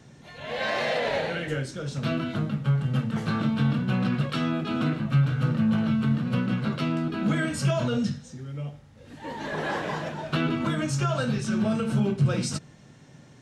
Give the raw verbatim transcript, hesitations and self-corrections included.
There you go, it's got something. We're in Scotland. See, we're not. We're in Scotland, it's a wonderful place.